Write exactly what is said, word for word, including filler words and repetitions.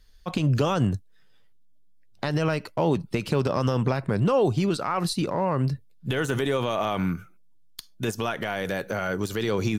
fucking gun. And they're like, oh, they killed the unarmed black man. No, he was obviously armed. There's a video of a, um, this black guy that uh, was a video. He